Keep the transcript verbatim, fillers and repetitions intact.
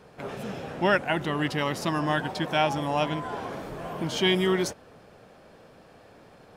We're at Outdoor Retailer Summer Market two thousand eleven, and Shane, you were just